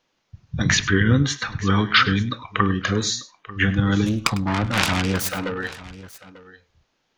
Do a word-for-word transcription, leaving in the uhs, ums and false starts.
Experienced, well-trained operators generally command a higher salary.